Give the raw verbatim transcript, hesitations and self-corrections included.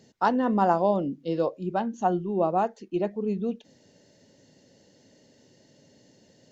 Ana Malagon edo Iban Zaldua bat irakurri dut